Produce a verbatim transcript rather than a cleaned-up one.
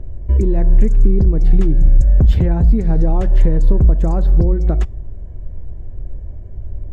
electric eel मछली छियासी हज़ार छः सौ पचास वोल्ट तक